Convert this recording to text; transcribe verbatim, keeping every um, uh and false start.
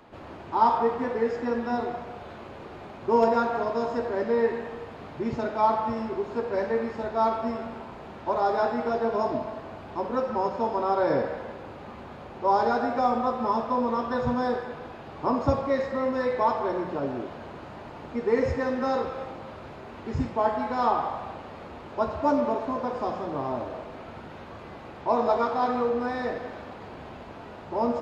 आप देखिए, देश के अंदर दो हज़ार चौदह से पहले भी सरकार थी, उससे पहले भी सरकार थी, और आज़ादी का जब हम अमृत महोत्सव मना रहे हैं तो आज़ादी का अमृत महोत्सव मनाते समय हम सबके स्मरण में एक बात रहनी चाहिए कि देश के अंदर किसी पार्टी का पचपन वर्षों तक शासन रहा है और लगातार योजनाएं कौन